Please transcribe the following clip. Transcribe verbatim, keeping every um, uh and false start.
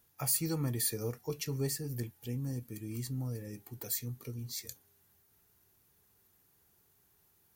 Ha sido merecedor ocho veces del Premio de Periodismo de la Diputación Provincial.